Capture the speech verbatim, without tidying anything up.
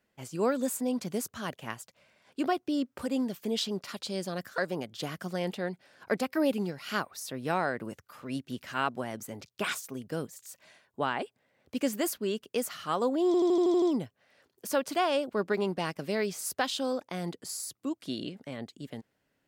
As you're listening to this podcast, you might be putting the finishing touches on a carving a jack-o'-lantern or decorating your house or yard with creepy cobwebs and ghastly ghosts. Why? Because this week is Halloween! So today, we're bringing back a very special and spooky and even